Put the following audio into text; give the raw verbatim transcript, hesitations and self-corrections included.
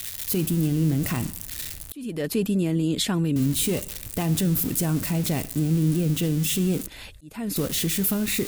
最低年龄门槛。具体的最低年龄尚未明确，但政府将开展年龄验证试验，以探索实施方式